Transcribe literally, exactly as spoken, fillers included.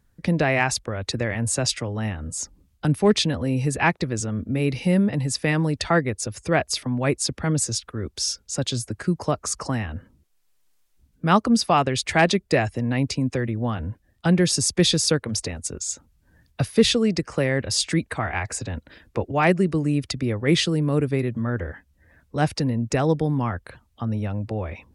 American diaspora to their ancestral lands. Unfortunately, his activism made him and his family targets of threats from white supremacist groups, such as the Ku Klux Klan. Malcolm's father's tragic death in nineteen thirty-one, under suspicious circumstances, officially declared a streetcar accident, but widely believed to be a racially motivated murder, left an indelible mark on the young boy.